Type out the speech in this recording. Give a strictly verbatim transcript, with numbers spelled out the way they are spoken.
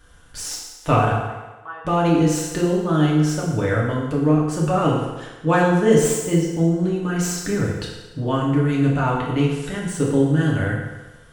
five. My body is still lying somewhere among the rocks above, while this is only my spirit wandering about in a fanciful manner.